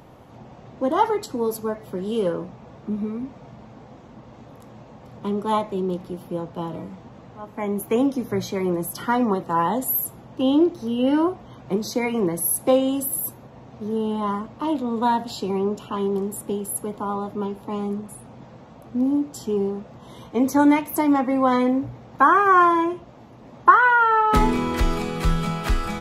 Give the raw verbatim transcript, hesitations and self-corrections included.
Whatever tools work for you, mm-hmm, I'm glad they make you feel better. Well, friends, thank you for sharing this time with us. Thank you, and sharing this space. Yeah, I love sharing time and space with all of my friends. Me too. Until next time, everyone. Bye. Bye.